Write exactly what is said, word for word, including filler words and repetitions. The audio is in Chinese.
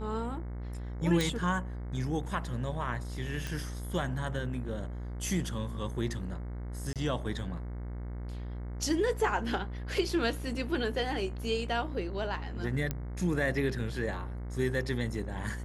啊？因为它你如果跨城的话，其实是算它的那个去程和回程的，司机要回程嘛。真的假的？为什么司机不能在那里接一单回过来呢？人家住在这个城市呀，所以在这边接单。